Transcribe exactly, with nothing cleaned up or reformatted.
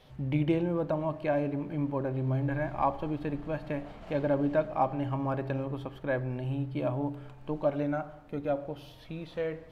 Detail में बताऊंगा क्या इंपॉर्टेंट रिमाइंडर है। आप सभी से रिक्वेस्ट है कि अगर अभी तक आपने हमारे चैनल को सब्सक्राइब नहीं किया हो तो कर लेना, क्योंकि आपको सी सेट